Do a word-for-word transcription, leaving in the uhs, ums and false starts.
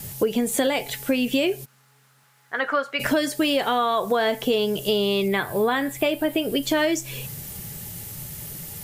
We can select preview. And of course, because we are working in landscape, I think we chose,